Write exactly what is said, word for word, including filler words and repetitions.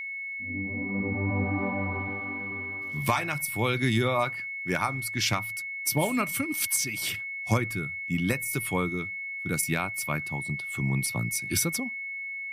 Weihnachtsfolge, Jörg. Wir haben es geschafft. zweihundertfünfzig. Heute die letzte Folge für das Jahr zweitausendfünfundzwanzig. Ist das so?